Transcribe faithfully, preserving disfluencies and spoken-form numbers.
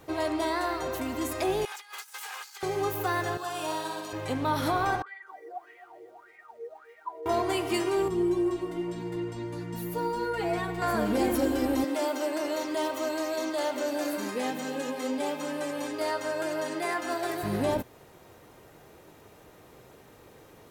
Right now, through this age, we'll find a way out. In my heart, only you. Forever, forever and ever and ever and ever. Forever and ever and ever and ever. Forever.